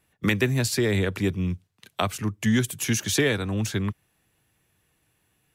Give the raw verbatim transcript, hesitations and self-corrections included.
Men den her serie her bliver den absolut dyreste tyske serie, der nogensinde